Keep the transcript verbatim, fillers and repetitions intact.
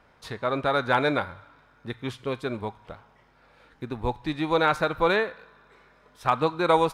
সে কারণ তারা জানে না যে কৃষ্ণ হচ্ছেন ভোক্তা। কিন্তু ভক্তি জীবনে আসার পরে সাধকদের অবস্থা